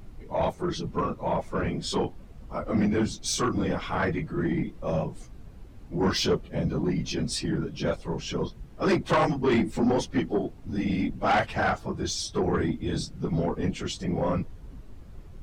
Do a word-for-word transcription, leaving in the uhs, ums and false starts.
offers a burnt offering. So, I mean, there's certainly a high degree of worship and allegiance here that Jethro shows. I think probably for most people, the back half of this story is the more interesting one.